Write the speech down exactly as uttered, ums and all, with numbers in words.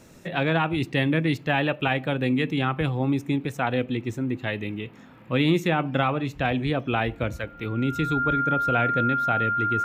अगर आप standard style apply कर देंगे तो यहाँ पे होम स्क्रीन पे सारे एप्लीकेशन दिखाई देंगे और यहीं से आप ड्रावर स्टाइल भी अप्लाई कर सकते हो। नीचे से ऊपर की तरफ स्लाइड करने पर सारे एप्लीकेशन